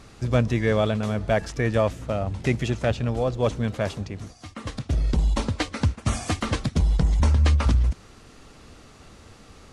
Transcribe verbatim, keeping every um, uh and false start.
This is Bunty Grewal and I'm at backstage of uh, Kingfisher Fashion Awards. Watch me on Fashion T V.